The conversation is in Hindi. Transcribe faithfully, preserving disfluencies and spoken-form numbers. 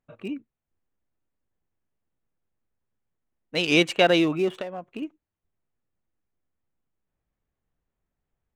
आपकी? नहीं, एज क्या रही होगी उस टाइम आपकी?